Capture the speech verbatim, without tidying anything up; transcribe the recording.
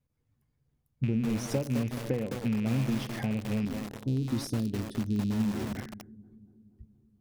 When they suddenly failed in Long Beach, California, Cole decided to remain there.